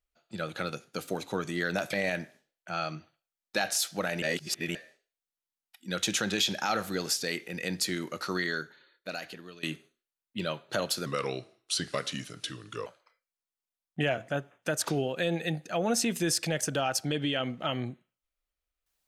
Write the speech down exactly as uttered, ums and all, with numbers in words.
you know, kind of the, the fourth quarter of the year. And that fan, um, that's what I need, you know, to transition out of real estate and into a career that I could really, you know, pedal to the metal, sink my teeth into and go. Yeah, that that's cool. And and I want to see if this connects the dots. Maybe I'm I'm